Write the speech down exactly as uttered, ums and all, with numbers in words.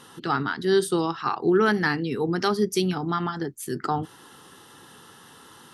段嘛，就是说好，无论男女，我们都是经由妈妈的子宫